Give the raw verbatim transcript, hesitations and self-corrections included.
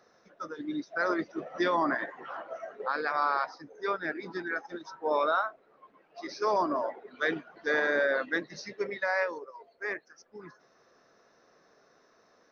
del Ministero dell'Istruzione alla sezione rigenerazione scuola ci sono venticinquemila euro per ciascun istituto